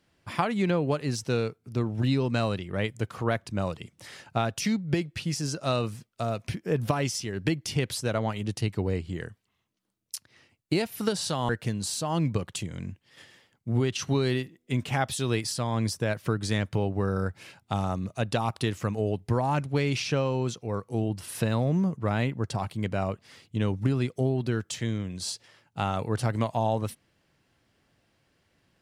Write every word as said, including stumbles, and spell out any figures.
how do you know what is the the real melody, right? The correct melody. Uh, two big pieces of uh, p- advice here, big tips that I want you to take away here. If the song can songbook tune, which would encapsulate songs that, for example, were um, adopted from old Broadway shows or old film, right? We're talking about, you know, really older tunes. Uh, we're talking about all the